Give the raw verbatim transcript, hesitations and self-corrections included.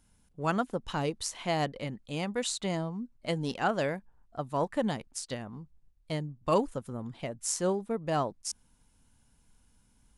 One of the pipes had an amber stem and the other a vulcanite stem, and both of them had silver belts.